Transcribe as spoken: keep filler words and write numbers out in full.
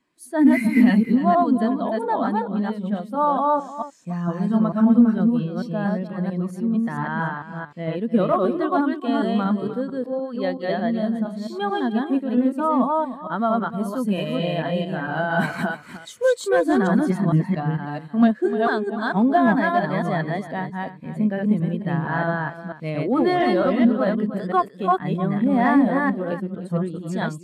수산학생한테 후원 문자를 너무나 많이 보내주셔서 야, 오늘 정말 감동적인 시간을 보내고 있습니다. 네, 이렇게 여러분들과 함께 음악을 듣고 이야기를 하면서 심영하게 함께를 해서 아마 아마 뱃속에 아이가 춤을 추면서 나오지 않을까, 정말 흥망 건강한 아이가 나오지 않을까 생각이 됩니다. 네, 오늘 여러분들과 이렇게 뜨겁게 안녕을 해야 여러분들께서 또 저를 잊지 않고